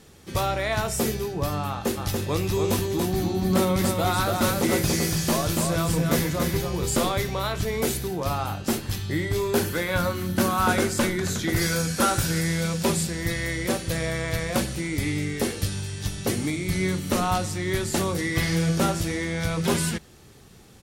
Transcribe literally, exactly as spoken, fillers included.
Parece no ar quando tu não estás aqui. Olha o céu, não vejo a lua, só imagens tuas e o vento a insistir, trazer você até aqui e me fazer sorrir, trazer você.